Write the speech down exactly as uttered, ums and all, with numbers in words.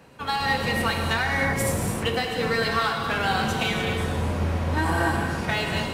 I don't know if it's like nerves, but it's actually really hot in front of those cameras. Crazy.